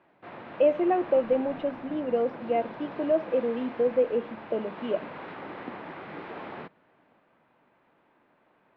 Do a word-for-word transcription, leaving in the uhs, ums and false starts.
Es el autor de muchos libros y artículos eruditos de egiptología.